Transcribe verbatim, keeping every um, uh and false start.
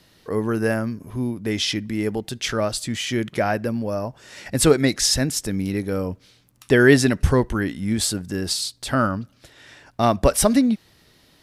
over them who they should be able to trust, who should guide them well. And so it makes sense to me to go, there is an appropriate use of this term. Um, but something